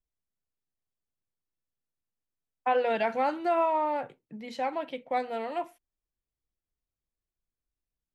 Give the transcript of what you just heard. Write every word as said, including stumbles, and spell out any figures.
Allora, quando diciamo che quando non ho